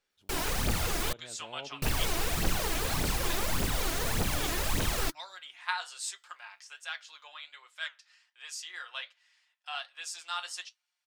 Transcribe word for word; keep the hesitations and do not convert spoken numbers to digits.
Focus so much on the already has a supermax that's actually going into effect this year. Like, uh, this is not a situation